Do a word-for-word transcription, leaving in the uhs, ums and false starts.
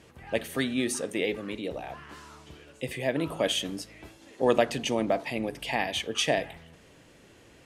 like free use of the Ava Media Lab. If you have any questions or would like to join by paying with cash or check,